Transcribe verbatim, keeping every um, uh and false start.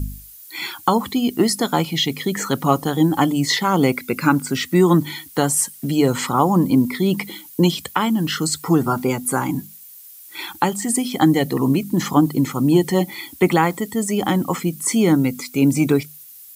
Auch die österreichische Kriegsreporterin Alice Scharleck bekam zu spüren, dass wir Frauen im Krieg nicht einen Schuss Pulver wert seien. Als sie sich an der Dolomitenfront informierte, begleitete sie ein Offizier, mit dem sie durch